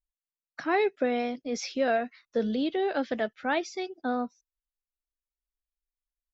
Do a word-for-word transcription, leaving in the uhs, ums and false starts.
Kyrebrae is here the leader of an uprising of